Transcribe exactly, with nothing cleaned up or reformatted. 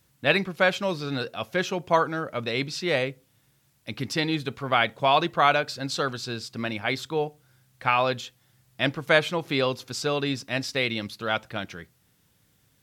Netting Professionals is an official partner of the A B C A and continues to provide quality products and services to many high school, college, and professional fields, facilities, and stadiums throughout the country.